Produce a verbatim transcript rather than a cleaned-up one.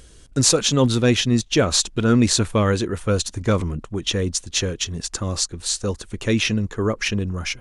And such an observation is just, but only so far as it refers to the government, which aids the Church in its task of stultification and corruption in Russia.